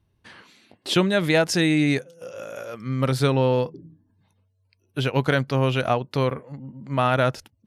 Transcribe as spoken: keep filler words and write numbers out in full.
Čo mňa viacej uh, mrzelo, že okrem toho, že autor má rád